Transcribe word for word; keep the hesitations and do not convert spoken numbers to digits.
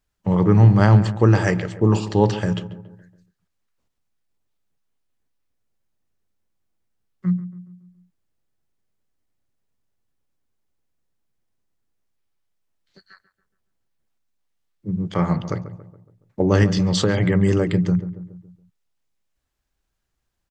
واخدينهم معاهم في كل حاجة، في كل خطوات حياتهم. فهمتك. والله دي نصايح جميلة جدا.